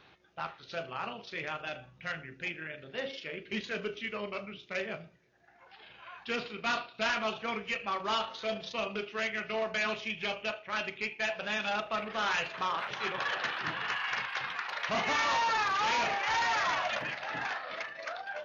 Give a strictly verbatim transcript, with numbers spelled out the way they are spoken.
Doctor said, well, I don't see how that turned your Peter into this shape. He said, but you don't understand. Just about the time I was going to get my rock, some son that's ringing her doorbell, she jumped up, tried to kick that banana up under the icebox. You know. Oh, yeah.